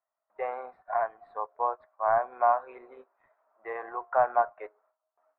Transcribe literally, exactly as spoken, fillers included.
and support primarily the local market.